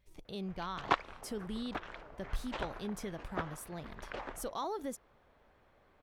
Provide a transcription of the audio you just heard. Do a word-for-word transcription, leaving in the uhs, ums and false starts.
in God to lead the people into the promised land. So all of this